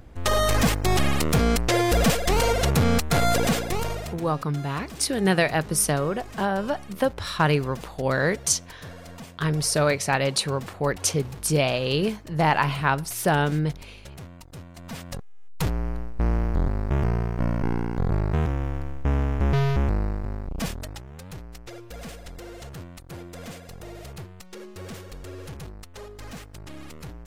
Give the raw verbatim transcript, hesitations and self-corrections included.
Welcome back to another episode of the Potty Report. I'm so excited to report today that I have some